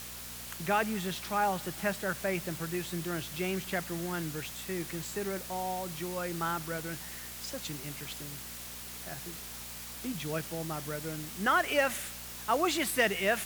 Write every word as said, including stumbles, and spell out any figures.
God uses trials to test our faith and produce endurance. James chapter one, verse two, consider it all joy, my brethren. Such an interesting passage. Be joyful, my brethren. Not if, I wish it said if,